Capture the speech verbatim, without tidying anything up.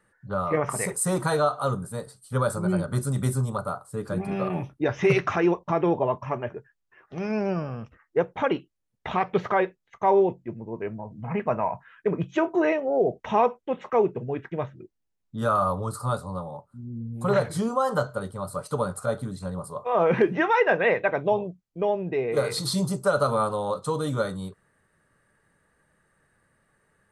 じゃあ、違いますかね。せ正解があるんですね。平林さんの中にはうん。別に別にまた正う解というか。ーん。いや、正解かどうかわかんないですけど。うーん。やっぱり、パーッと使い、使おうっていうことで、まあ、何かな。でも、いちおく円をパーッと使うって思いつきます？いやー、思いつかないです、そんなもん。うこれがーん。じゅうまん円だったらいけますわ。一晩で使い切る自信ありますわ。うん、じゅうまん円だね。なんか飲ん、飲んいや、で、し、新地行ったら多分あの、ちょうどいい具合に